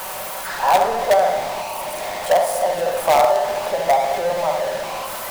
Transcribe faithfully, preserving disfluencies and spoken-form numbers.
I was done, just as your father came back to your mother.